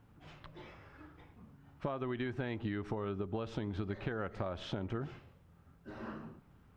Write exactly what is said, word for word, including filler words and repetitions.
Father, we do thank you for the blessings of the Caritas Center.